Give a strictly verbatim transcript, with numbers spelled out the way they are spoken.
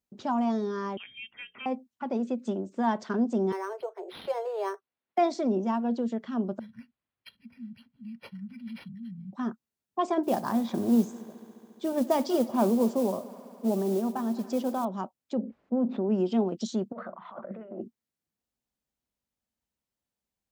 漂亮啊，拍它的一些景色啊、场景啊，然后就很绚丽啊，但是你压根儿就是看不到话，他想表达是什么意思？就是在这一块儿，如果说我我们没有办法去接收到的话，就不足以认为这是一部很好的电影。